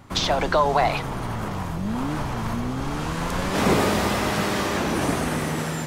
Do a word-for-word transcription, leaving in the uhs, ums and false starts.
Show to go away.